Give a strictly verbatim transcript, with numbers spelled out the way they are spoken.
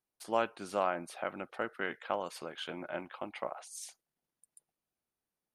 Slide designs have an appropriate color selection and contrasts.